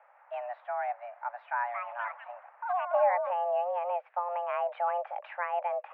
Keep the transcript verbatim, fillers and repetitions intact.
in the story of, the, of Australia and the United Kingdom. The European Union is forming a joint trade and